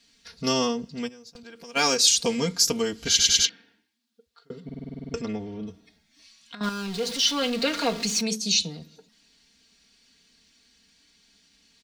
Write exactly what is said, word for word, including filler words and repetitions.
Но мне на самом деле понравилось, что мы с тобой пришли к этому выводу. А, я слушала не только пессимистичные.